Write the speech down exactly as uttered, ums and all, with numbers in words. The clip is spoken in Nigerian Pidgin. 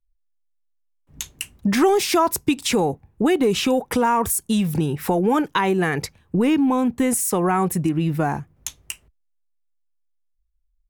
Drone shot picture wey dey show clouds evening for one island wey mountains surround the river.